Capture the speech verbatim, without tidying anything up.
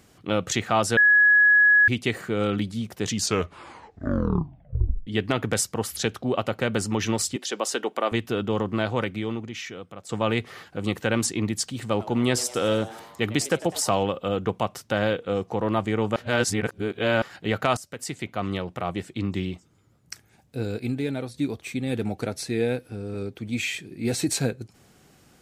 přicházely těch lidí, kteří se jednak bez prostředků a také bez možnosti třeba se dopravit do rodného regionu, když pracovali v některém z indických velkoměst. Jak byste popsal dopad té koronavirové, jaká specifika měl právě v Indii? Indie na rozdíl od Číny je demokracie, tudíž je sice